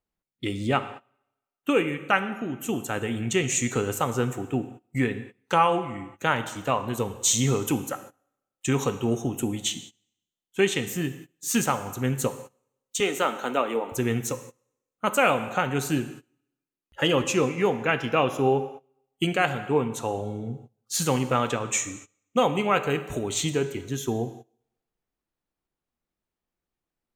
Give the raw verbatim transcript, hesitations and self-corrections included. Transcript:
也一样，对于单户住宅的营建许可的上升幅度远高于刚才提到那种集合住宅，就有很多户住一起，所以显示市场往这边走，建商看到也往这边走。那再来我们看就是很有趣哦，因为我们刚才提到说应该很多人从市中心搬到郊区，那我们另外可以剖析的点是说，